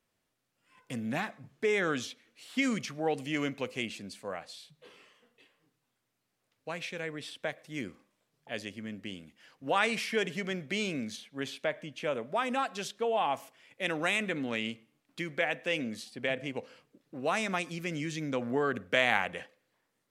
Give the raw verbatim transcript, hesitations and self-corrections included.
And that bears huge worldview implications for us. Why should I respect you as a human being? Why should human beings respect each other? Why not just go off and randomly do bad things to bad people? Why am I even using the word bad